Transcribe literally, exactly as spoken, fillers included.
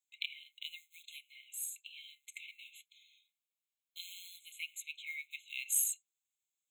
and inner worldliness and kind of all the things we carry with us